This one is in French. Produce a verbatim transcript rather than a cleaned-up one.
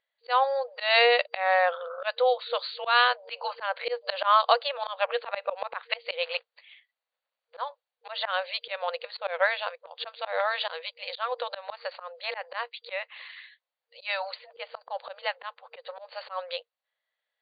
de euh, retour sur soi, d'égocentrisme, de genre, OK, mon entreprise travaille pour moi, parfait, c'est réglé. Non, moi j'ai envie que mon équipe soit heureuse, j'ai envie que mon chum soit heureux, j'ai envie que les gens autour de moi se sentent bien là-dedans, puis que il y a aussi une question de compromis là-dedans pour que tout le monde se sente bien.